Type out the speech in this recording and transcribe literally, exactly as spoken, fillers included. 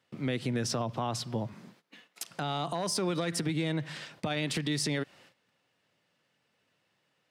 making this all possible. Uh, also would like to begin by introducing everyone.